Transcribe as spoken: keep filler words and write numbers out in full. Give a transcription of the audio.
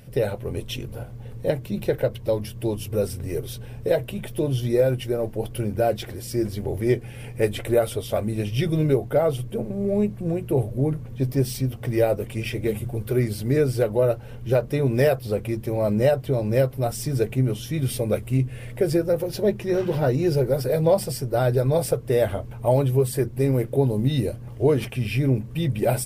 Terra Prometida. É aqui que é a capital de todos os brasileiros. É aqui que todos vieram e tiveram a oportunidade de crescer, desenvolver, é, de criar suas famílias. Digo, no meu caso, tenho muito, muito orgulho de ter sido criado aqui. Cheguei aqui com três meses e agora já tenho netos aqui. Tenho uma neta e um neto nascidos aqui. Meus filhos são daqui. Quer dizer, você vai criando raiz. É a nossa cidade, é a nossa terra, onde você tem uma economia hoje que gira um P I B